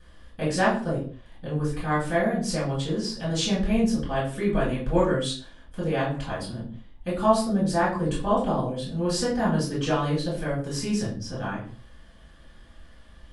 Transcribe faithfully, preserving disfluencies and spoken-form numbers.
Exactly, and with car fare and sandwiches and the champagne supplied free by the importers for the advertisement, it cost them exactly twelve dollars and was set down as the jolliest affair of the season, said I.